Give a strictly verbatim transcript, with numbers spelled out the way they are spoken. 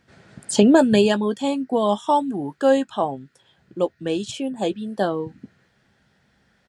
請問你有無聽過匡湖居旁鹿尾村喺邊度